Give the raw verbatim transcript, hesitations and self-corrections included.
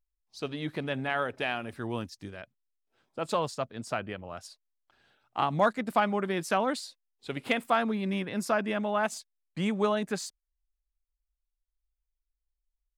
so that you can then narrow it down if you're willing to do that. That's all the stuff inside the M L S. Uh, market to find motivated sellers. So if you can't find what you need inside the M L S, be willing to